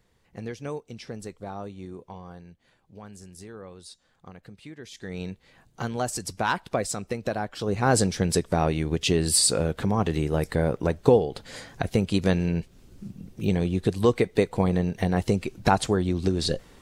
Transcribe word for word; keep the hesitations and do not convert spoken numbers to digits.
And there's no intrinsic value on ones and zeros on a computer screen unless it's backed by something that actually has intrinsic value, which is a commodity like uh, like gold. I think even, you know, you could look at Bitcoin and, and I think that's where you lose it.